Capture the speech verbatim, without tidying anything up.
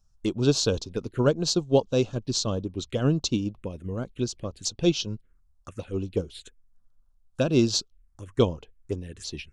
It was asserted that the correctness of what they had decided was guaranteed by the miraculous participation of the Holy Ghost, that is, of God, in their decision.